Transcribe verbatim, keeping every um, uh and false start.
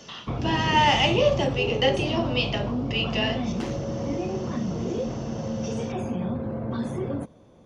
But I guess the big the teacher who made the biggest